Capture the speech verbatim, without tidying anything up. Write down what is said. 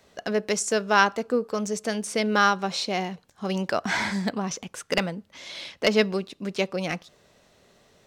vypisovat, jakou konzistenci má vaše hovínko, váš exkrement. Takže buď, buď jako nějaký